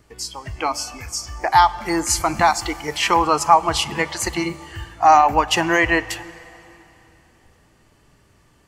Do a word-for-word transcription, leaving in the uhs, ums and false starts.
So it does, yes. The app is fantastic. It shows us how much electricity uh, was generated